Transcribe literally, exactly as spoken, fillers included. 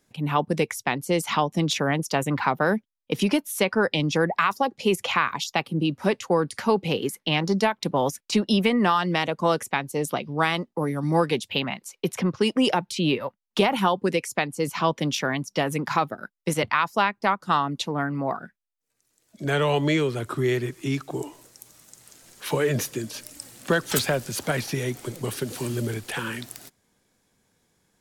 can help with expenses health insurance doesn't cover. If you get sick or injured, Aflac pays cash that can be put towards copays and deductibles to even non-medical expenses like rent or your mortgage payments. It's completely up to you. Get help with expenses health insurance doesn't cover. Visit aflac dot com to learn more. Not all meals are created equal. For instance, breakfast has the spicy egg McMuffin for a limited time.